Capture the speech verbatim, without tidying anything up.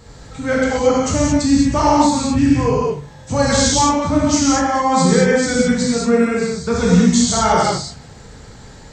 create over twenty thousand people for a small country like ours here in Saint Vincent and the Grenadines. That's a huge task.